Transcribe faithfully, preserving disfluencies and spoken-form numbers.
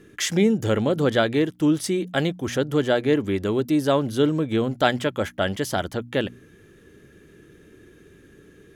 क्ष्मीन धर्मध्वजागेर तुलसी आनी कुशध्वजागेर वेदवती जावन जल्म घेवन तांच्या कश्टांचें सार्थक केलें.